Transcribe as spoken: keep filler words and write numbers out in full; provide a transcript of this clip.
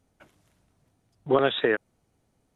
Buonasera.